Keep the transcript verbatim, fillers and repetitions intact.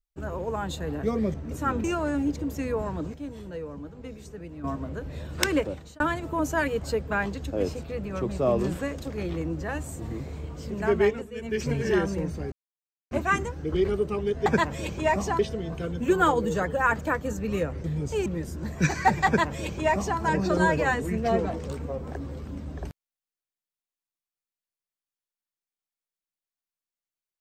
olan şeyler. Yormadık. Sen biliyor, hiç kimseyi yormadım. Kendimi de yormadım. Bebiş de beni yormadı. Öyle evet. Şahane bir konser geçecek bence. Çok evet. teşekkür ediyorum çok hepinize. Çok eğleneceğiz. Hı -hı. Şimdiden ben de Zeynep'in heyecanlıyım. Efendim? Bebeğin adı tam netleşti. İyi akşamlar. Luna olacak. Artık herkes biliyor. İyi bilmiyorsun. İyi akşamlar. Kolay gelsin. Bay bay.